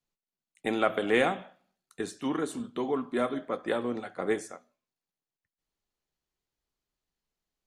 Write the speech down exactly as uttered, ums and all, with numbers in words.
En la pelea, Stu resultó golpeado y pateado en la cabeza.